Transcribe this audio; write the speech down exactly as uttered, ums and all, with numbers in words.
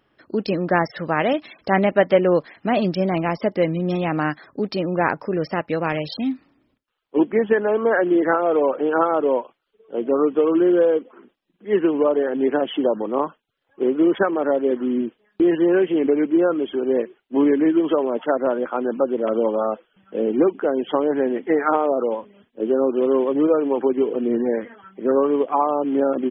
ဦးတင်ဦးကဆိုပါတယ်။ဒါနဲ့ပတ်သက်လို့မအင်ကြင်းနိုင်ကဆက်သွယ်မေးမြန်းရမှာဦးတင်ဦးကအခုလိုစပြောပါတယ်ရှင်။ဟိုပြင်ဆင်နိုင်မဲ့အနေအထားကတော့အင်အားကတော့ကျွန်တော်တို့လေးပဲပြည့်စုံသွားတဲ့အနေအထားရှိတာပေါ့နော်။ဒီလိုဆက်မှတ်ထားတဲ့ဒီပြင်ဆင်လို့ရှိရင်ဘယ်လိုပြင်ရမလဲဆိုတဲ့မူရလေးသုံးဆောင်မှာချထားတဲ့ခါနဲ့ပတ်သက်တာတော့ကအဲလောက်ကန်ဆောင်ရွက်နေတဲ့အင်အားကတော့ကျွန်တော်တို့အမျိုးသားဒီမိုကရေစီအနေနဲ့ကျွန်တော်တို့အားများ